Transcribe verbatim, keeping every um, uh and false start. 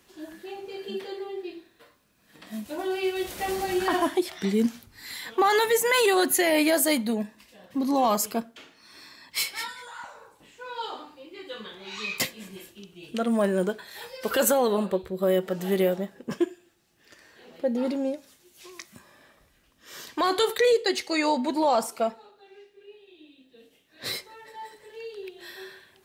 Ай, блін. Ману, візьми його це, я зайду. Будь ласка. Іди до мене, іди, іди. Нормально, да? Показала вам попугая под дверями. Под дверьми. Ма, то в кліточку його, будь ласка.